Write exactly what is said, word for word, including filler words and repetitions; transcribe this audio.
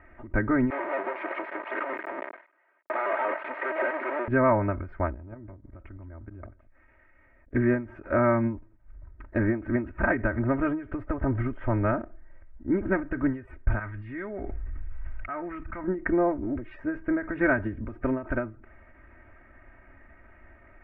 tego i nie działało na wysłanie, nie? Bo dlaczego miałoby działać? Więc, um, więc, więc frajda, więc mam wrażenie, że to zostało tam wrzucone, nikt nawet tego nie sprawdził, a użytkownik no musi sobie z tym jakoś radzić, bo strona teraz